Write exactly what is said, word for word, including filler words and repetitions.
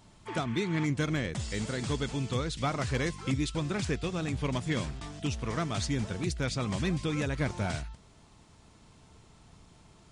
También en internet. Entra en cope.es barra Jerez y dispondrás de toda la información. Tus programas y entrevistas al momento y a la carta.